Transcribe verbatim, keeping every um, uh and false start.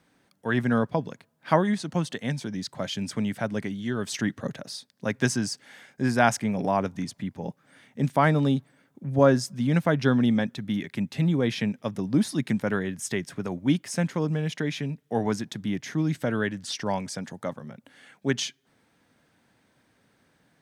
or even a republic? How are you supposed to answer these questions when you've had like a year of street protests? Like this is this is asking a lot of these people. And finally, was the unified Germany meant to be a continuation of the loosely confederated states with a weak central administration, or was it to be a truly federated, strong central government? Which